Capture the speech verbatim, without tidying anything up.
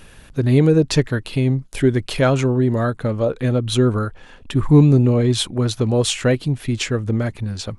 The name of the ticker came through the casual remark of a, an observer to whom the noise was the most striking feature of the mechanism.